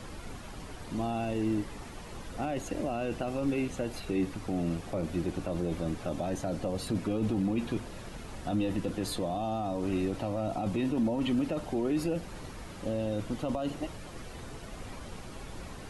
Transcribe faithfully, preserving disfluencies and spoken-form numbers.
Mas, ai, sei lá, eu tava meio insatisfeito com, com a vida que eu tava levando no trabalho, sabe? Tava sugando muito a minha vida pessoal e eu tava abrindo mão de muita coisa é, pro trabalho.